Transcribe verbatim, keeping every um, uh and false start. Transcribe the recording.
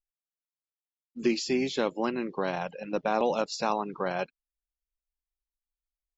The Siege of Leningrad and the Battle of Stalingrad.